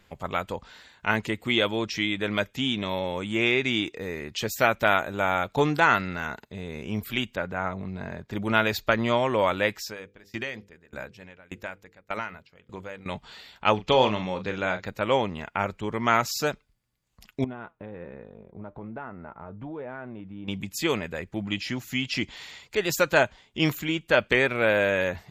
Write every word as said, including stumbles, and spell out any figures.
ho parlato anche qui a Voci del Mattino ieri, eh, c'è stata la condanna eh, inflitta da un eh, tribunale spagnolo all'ex presidente della Generalitat catalana, cioè il governo autonomo della Catalogna, Artur Mas, Una, eh, una condanna a due anni di inibizione dai pubblici uffici che gli è stata inflitta per eh,